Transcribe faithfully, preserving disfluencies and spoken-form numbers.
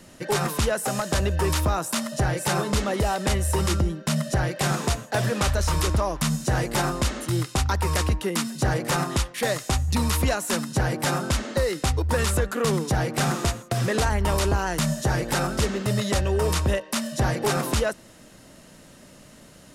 Obifia sama than the breakfast. Jaika. When you my ya men say me Jaika. Every matter she go talk. Jaika. Ti akeka kike. Jaika. She do fear some. Jaika. Hey, open secret. Jaika. Me lie na lie. Jaika. Jemi ni me ye no umpe. Jaika. Obifia